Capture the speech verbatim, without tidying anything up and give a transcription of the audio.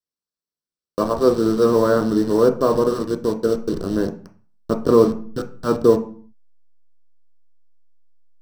لو حصل زلزال هو يعمل ايه؟ هو يطلع بره البيت هو كده في الأمان، حتى لو البيت هد